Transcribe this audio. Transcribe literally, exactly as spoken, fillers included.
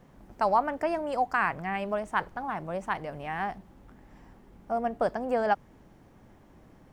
แต่ว่ามันก็ยังมีโอกาสไงบริษัทตั้งหลายบริษัทเดี๋ยวนี้เออมันเปิดตั้งเยอะแล้ว